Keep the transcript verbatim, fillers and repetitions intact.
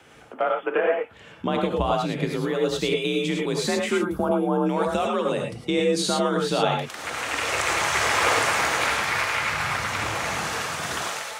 The best of the day. Michael Posnick is a real estate agent with Century twenty-one Northumberland in Summerside.